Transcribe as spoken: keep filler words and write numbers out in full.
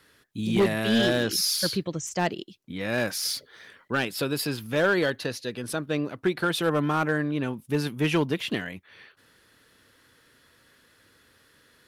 yes. would be for people to study. Yes. Right. So this is very artistic and something, a precursor of a modern, you know, vis- visual dictionary.